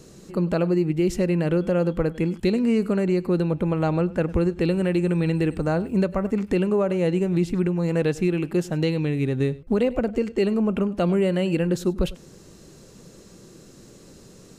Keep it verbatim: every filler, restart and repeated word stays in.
தளபதி விஜய் சாரின் அறுபத்தாறாவது படத்தில் தெலுங்கு இயக்குனர் இயக்குவது மட்டுமல்லாமல் தற்பொழுது தெலுங்கு நடிகரும் இணைந்திருப்பதால் இந்த படத்தில் தெலுங்கு வாடை அதிகம் வீசிவிடுமோ என ரசிகர்களுக்கு சந்தேகம் எழுகிறது. ஒரே படத்தில் தெலுங்கு மற்றும் தமிழ் என இரண்டு சூப்பர்